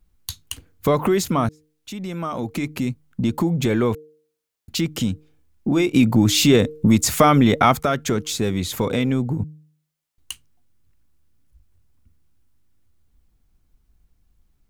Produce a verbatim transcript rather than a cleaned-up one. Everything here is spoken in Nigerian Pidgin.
For Christmas, Chidinma Okeke dey cook jollof chicken wey e go share with family after church service for Enugu.